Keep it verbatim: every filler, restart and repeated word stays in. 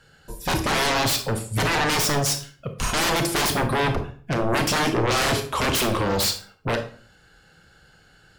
fifty hours of video lessons, a private Facebook group, and weekly live coaching calls where